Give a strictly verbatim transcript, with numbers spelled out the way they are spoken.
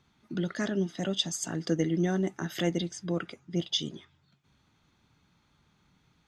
bloccarono un feroce assalto dell'Unione a Fredericksburg, Virginia.